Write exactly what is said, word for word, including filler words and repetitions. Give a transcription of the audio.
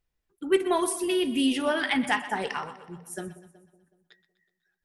with mostly visual and tactile outputs.